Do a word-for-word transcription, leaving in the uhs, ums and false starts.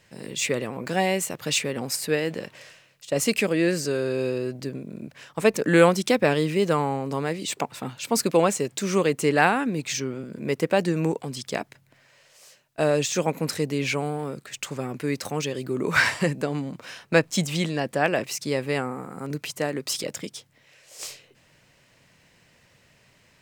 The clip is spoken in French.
Euh, je suis allée en Grèce, après je suis allée en Suède. J'étais assez curieuse euh, de... En fait, le handicap est arrivé dans, dans ma vie. Je pense, enfin, je pense que pour moi, ça a toujours été là, mais que je ne mettais pas de mot handicap. Euh, je rencontrais des gens que je trouvais un peu étranges et rigolos dans mon, ma petite ville natale, puisqu'il y avait un, un hôpital psychiatrique.